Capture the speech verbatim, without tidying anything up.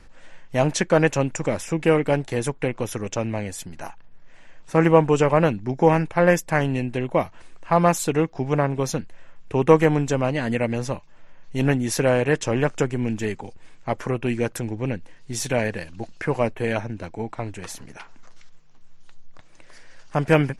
양측 간의 전투가 수개월간 계속될 것으로 전망했습니다. 설리번 보좌관은 무고한 팔레스타인인들과 하마스를 구분한 것은 도덕의 문제만이 아니라면서 이는 이스라엘의 전략적인 문제이고 앞으로도 이 같은 구분은 이스라엘의 목표가 돼야 한다고 강조했습니다. 한편